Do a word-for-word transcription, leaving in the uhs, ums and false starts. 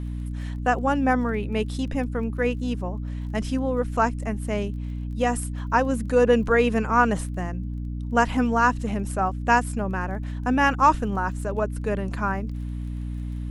That one memory may keep him from great evil, and he will reflect and say, "Yes, I was good and brave and honest then." Let him laugh to himself, that's no matter. A man often laughs at what's good and kind.